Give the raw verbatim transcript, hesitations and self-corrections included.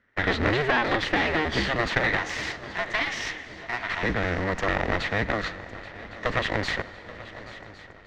Er is Viva Las Vegas. Viva Las Vegas. Dat is? Ik ben nooit al Las Vegas. Dat was ons